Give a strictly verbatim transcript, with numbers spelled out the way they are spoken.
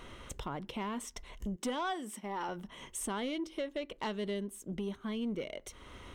podcast does have scientific evidence behind it.